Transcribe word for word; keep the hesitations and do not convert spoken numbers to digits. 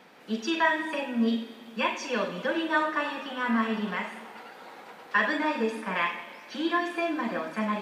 いちばん線に八千代緑ヶ丘行きが参ります。危ないですから黄色い線までお下がり